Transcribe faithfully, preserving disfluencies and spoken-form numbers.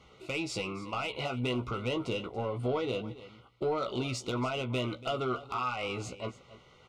facing might have been prevented or avoided, or at least there might have been other eyes and